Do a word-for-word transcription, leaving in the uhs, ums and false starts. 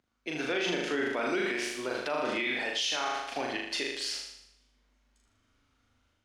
In the version approved by Lucas, the letter W had sharp pointed tips.